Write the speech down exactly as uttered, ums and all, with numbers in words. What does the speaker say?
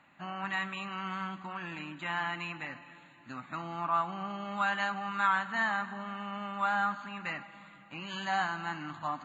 من كل جانب دحورا ولهم عذاب واصب إلا من خطأ